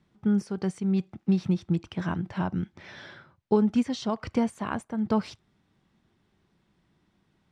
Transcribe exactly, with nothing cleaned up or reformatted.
sodass sie mit, mich nicht mitgerammt haben. Und dieser Schock, der saß dann doch